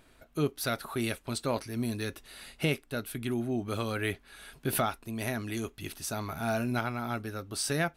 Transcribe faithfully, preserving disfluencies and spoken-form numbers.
uppsatt chef på en statlig myndighet häktad för grov obehörig befattning med hemlig uppgift i samma ärende. Han har arbetat på S E